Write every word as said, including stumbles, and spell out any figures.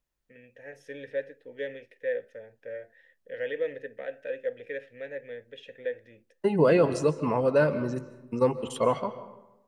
امتحان السنين اللي فاتت وجاي من الكتاب، فانت غالبا بتبقى عدت عليك قبل كده في المنهج، ما يبقاش شكلها جديد. ايوه ايوه بالظبط، ما هو ده ميزه نظامكم الصراحه.